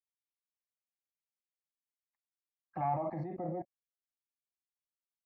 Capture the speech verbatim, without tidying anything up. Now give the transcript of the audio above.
Claro que sí, perfecto.